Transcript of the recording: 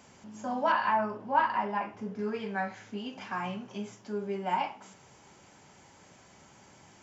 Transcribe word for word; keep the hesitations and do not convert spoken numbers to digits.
so what I what I like to do in my free time is to relax